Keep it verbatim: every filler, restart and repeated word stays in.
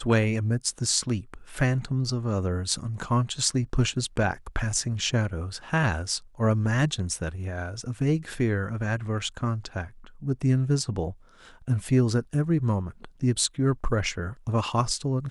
sway amidst the sleep, phantoms of others, unconsciously pushes back passing shadows, has, or imagines that he has, a vague fear of adverse contact with the invisible, and feels at every moment the obscure pressure of a hostile